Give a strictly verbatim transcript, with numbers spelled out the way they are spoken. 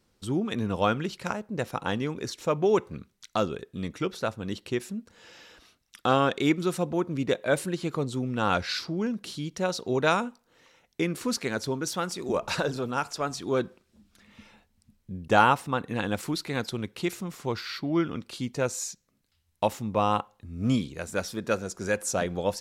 Konsum in den Räumlichkeiten der Vereinigung ist verboten. Also in den Clubs darf man nicht kiffen. Äh, ebenso verboten wie der öffentliche Konsum nahe Schulen, Kitas oder in Fußgängerzonen bis zwanzig Uhr. Also nach zwanzig Uhr darf man in einer Fußgängerzone kiffen, vor Schulen und Kitas offenbar nie. Das, das wird das, das Gesetz zeigen, worauf